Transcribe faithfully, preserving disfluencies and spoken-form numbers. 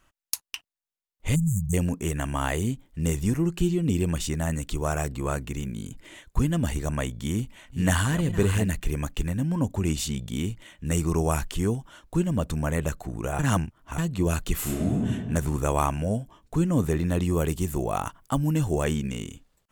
Hena ndemu ĩna maĩ na ĩthiũrũrũkĩirio nĩ irĩma ciĩna nyeki wa rangi wa ngirini. Kwĩna mahiga maingĩ na harĩa mbere hena kĩrĩma kĩnene mũno kũrĩ ici ingĩ, na igũrũ wakĩo kwĩna matu marenda kura rangi wa kĩbuu, na thutha wamo kwĩna ũtheri na riũa rĩgĩthũa amu nĩ hwaĩ-inĩ.